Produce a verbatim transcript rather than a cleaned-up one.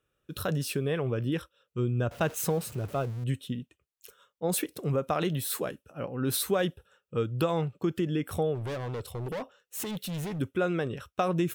traditionnel, on va dire, euh, n'a pas de sens, n'a pas d'utilité. Ensuite, on va parler du swipe. Alors le swipe euh, d'un côté de l'écran vers un autre endroit, c'est utilisé de plein de manières. Par défaut,